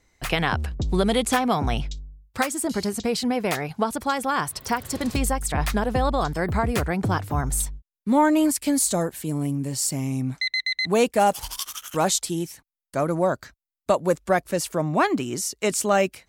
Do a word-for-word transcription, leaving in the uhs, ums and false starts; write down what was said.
and up. Limited time only. Prices and participation may vary while supplies last. Tax, tip, and fees extra. Not available on third-party ordering platforms. Mornings can start feeling the same. Wake up, brush teeth, go to work. But with breakfast from Wendy's, it's like